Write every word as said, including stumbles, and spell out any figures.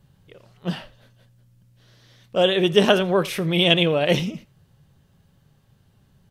Yo. But it hasn't worked for me anyway.